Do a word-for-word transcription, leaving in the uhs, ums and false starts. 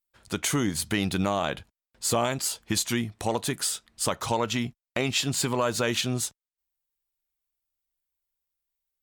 the truths being denied. Science, history, politics, psychology, ancient civilizations.